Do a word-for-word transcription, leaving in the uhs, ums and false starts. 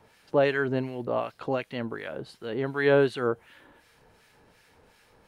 Later, then we'll uh, collect embryos. The embryos are